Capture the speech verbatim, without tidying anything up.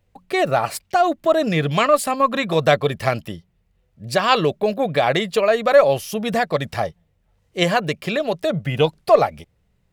ଲୋକେ ରାସ୍ତା ଉପରେ ନିର୍ମାଣ ସାମଗ୍ରୀ ଗଦା କରିଥାନ୍ତି, ଯାହା ଲୋକଙ୍କୁ ଗାଡ଼ି ଚଳାଇବାରେ ଅସୁବିଧା କରିଥାଏ, ଏହା ଦେଖିଲେ ମୋତେ ବିରକ୍ତ ଲାଗେ।